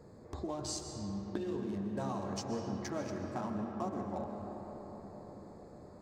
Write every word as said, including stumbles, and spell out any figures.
plus billion dollars worth of treasure found in other vaults.